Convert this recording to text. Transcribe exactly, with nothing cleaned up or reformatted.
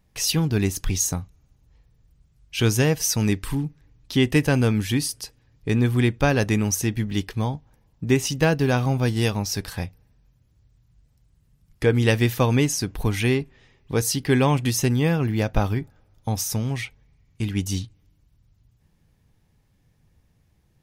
Action de l'Esprit Saint. Joseph, son époux, qui était un homme juste et ne voulait pas la dénoncer publiquement, décida de la renvoyer en secret. Comme il avait formé ce projet, voici que l'ange du Seigneur lui apparut en songe et lui dit :